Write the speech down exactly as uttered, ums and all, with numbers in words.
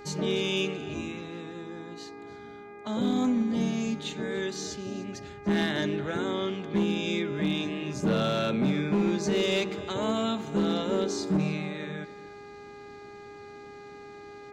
listening ears. All nature sings, and round me rings the music of the sphere.